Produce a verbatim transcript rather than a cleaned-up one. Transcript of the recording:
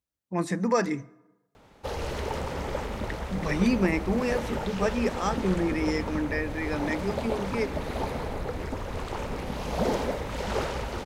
कौन, सिद्धू बाजी? वही मैं कहूँ यार, सिद्धू बाजी आ क्यों नहीं रही है कमेंटेटरी करने, क्योंकि उनके